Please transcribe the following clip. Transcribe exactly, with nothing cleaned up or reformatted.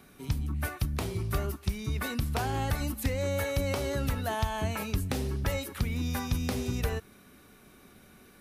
People thieving, fighting, telling lies. They create